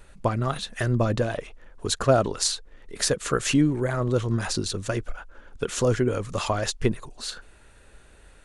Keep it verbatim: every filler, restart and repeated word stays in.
by night and by day, was cloudless, except for a few round little masses of vapour that floated over the highest pinnacles.